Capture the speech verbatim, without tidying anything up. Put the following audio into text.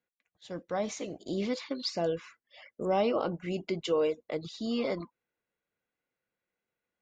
Surprising even himself, Ryo agreed to join, and he and